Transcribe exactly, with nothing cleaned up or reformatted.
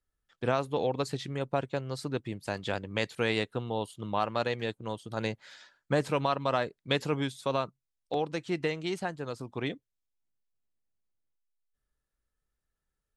Biraz da orada seçim yaparken nasıl yapayım sence? Hani metroya yakın mı olsun, Marmara'ya mı yakın olsun? Hani metro, Marmaray, metrobüs falan. Oradaki dengeyi sence nasıl kurayım?